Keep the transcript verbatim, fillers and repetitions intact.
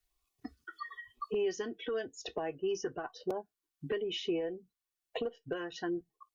He is influenced by Geezer Butler, Billy Sheehan, Cliff Burton,